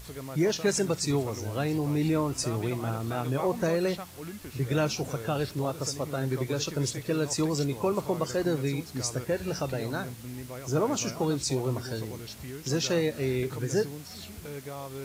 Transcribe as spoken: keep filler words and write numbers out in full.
יש קסם בציור הזה, ראינו מיליון ציורים מהמאות האלה, בגלל שהוא חקר את תנועת השפתיים, ובגלל שאתה מסתכל על הציור הזה מכל מקום בחדר והיא מסתכלת לך בעיניים. זה לא משהו שקוראים ציורים אחרים. זה ש... וזה...